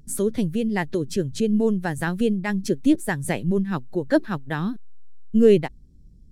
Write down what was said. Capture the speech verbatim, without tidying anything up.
số thành viên là tổ trưởng chuyên môn và giáo viên đang trực tiếp giảng dạy môn học của cấp học đó. Người đã